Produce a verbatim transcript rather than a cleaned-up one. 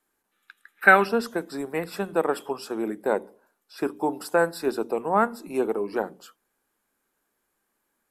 Causes que eximeixen de responsabilitat, circumstàncies atenuants i agreujants.